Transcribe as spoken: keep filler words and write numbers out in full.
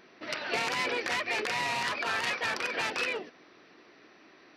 Queremos defender a floresta do Brasil.